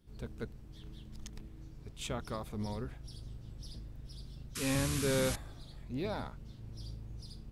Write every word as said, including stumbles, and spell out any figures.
Took the, the chuck off the motor. And uh, yeah,